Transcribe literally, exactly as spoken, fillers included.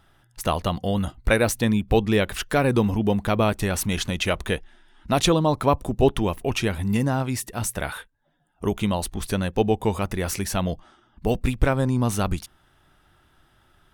Stál tam on, prerastený podliak v škaredom hrubom kabáte a smiešnej čiapke. Na čele mal kvapku potu a v očiach nenávisť a strach. Ruky mal spustené po bokoch a triasli sa mu. Bol pripravený ma zabiť.